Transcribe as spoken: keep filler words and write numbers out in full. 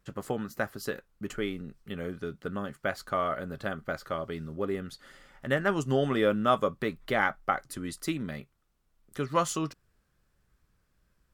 a performance deficit between, you know, the, the ninth best car and the tenth best car being the Williams. And then there was normally another big gap back to his teammate. Because Russell